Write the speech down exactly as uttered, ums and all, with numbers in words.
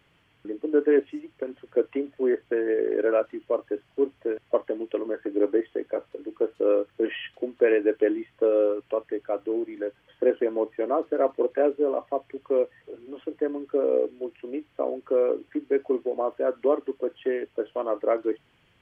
Din punct de vedere fizic, pentru că timpul este relativ foarte scurt, foarte multă lume se grăbește ca să ducă să își cumpere de pe listă toate cadourile. Stresul emoțional se raportează la faptul că nu suntem încă mulțumiți sau încă feedback-ul vom avea doar după ce persoana dragă